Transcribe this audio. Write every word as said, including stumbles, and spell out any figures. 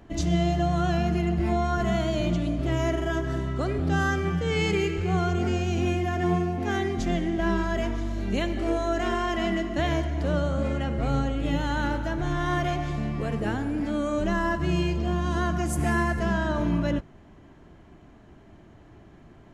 Il cielo ed il cuore giù in terra, con tanti ricordi da non cancellare, e ancora nel petto la voglia d'amare, guardando la vita che è stata un bel